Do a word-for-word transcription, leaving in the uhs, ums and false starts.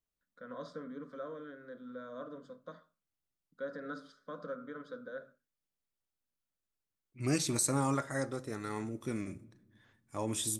كانوا اصلا بيقولوا في الاول ان الارض مسطحه، وكانت الناس فتره كبيره مصدقاها. ماشي، بس انا هقول لك حاجه دلوقتي، يعني هو ممكن، هو مش